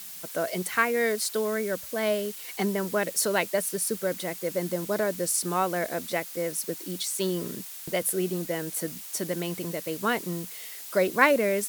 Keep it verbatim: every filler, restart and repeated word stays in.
the entire story or play, and then what so like that's the super objective, and then what are the smaller objectives with each scene that's leading them to to the main thing that they want. And great writers